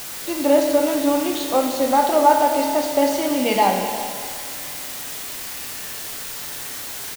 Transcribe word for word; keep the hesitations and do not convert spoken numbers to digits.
Aquests indrets són els únics on se n'ha trobat aquesta espècie mineral.